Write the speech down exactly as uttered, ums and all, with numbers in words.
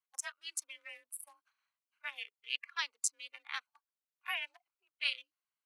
I don't mean to be rude, so pray be kinder to me than ever. Pray let me be.